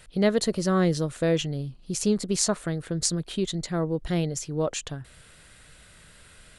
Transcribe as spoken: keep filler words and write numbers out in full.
He never took his eyes off Virginie. He seemed to be suffering from some acute and terrible pain as he watched her.